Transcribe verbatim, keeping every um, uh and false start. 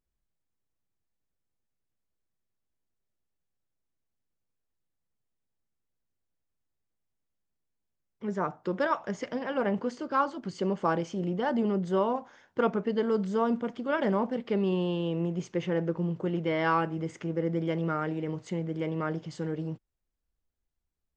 Esatto, però eh, se ehm, allora in questo caso possiamo fare sì, l'idea di uno zoo, però proprio dello zoo in particolare no, perché mi, mi dispiacerebbe comunque l'idea di descrivere degli animali, le emozioni degli animali che sono rin